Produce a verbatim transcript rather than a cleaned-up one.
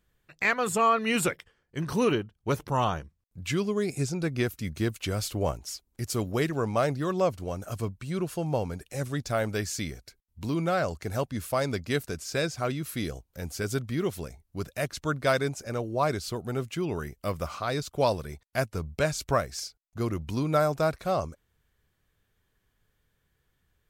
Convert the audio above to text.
Amazon Music, included with Prime. Jewelry isn't a gift you give just once. It's a way to remind your loved one of a beautiful moment every time they see it. Blue Nile can help you find the gift that says how you feel and says it beautifully, with expert guidance and a wide assortment of jewelry of the highest quality at the best price. Go to Blue Nile dot com.